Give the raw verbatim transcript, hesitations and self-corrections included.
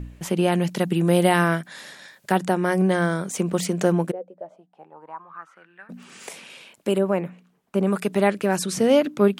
Sería nuestra primera Carta Magna cien por ciento democrática, así que logramos hacerlo. Pero bueno, tenemos que esperar qué va a suceder porque